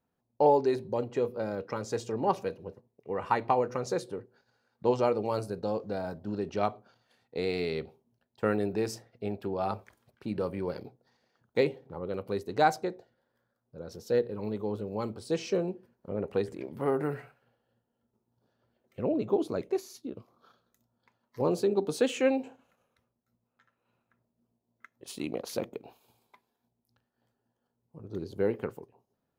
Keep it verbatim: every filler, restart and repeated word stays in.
all this bunch of uh, transistor MOSFET with, or a high power transistor. Those are the ones that do, that do the job, uh, turning this into a P W M. Okay, now we're gonna place the gasket. That, as I said, it only goes in one position. I'm gonna place the inverter. It only goes like this, you know, one single position. Just give me a second. I want to do this very carefully.